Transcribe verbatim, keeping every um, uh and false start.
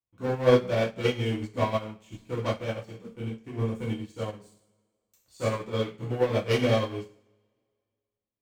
Girl that they knew was gone. She was killed by Thanos with the Infinity Stones. So the, the moral that they know is